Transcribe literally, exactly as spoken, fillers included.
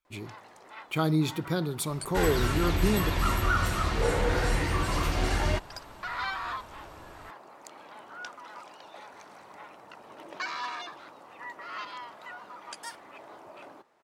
Chinese dependence on coal and European dependence.